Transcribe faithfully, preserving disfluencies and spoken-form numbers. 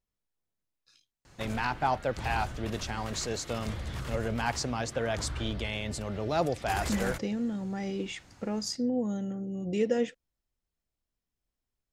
They map out their path through the challenge system in order to maximize their X P gains, in order to level faster. Não tenho não, mas próximo ano, no dia das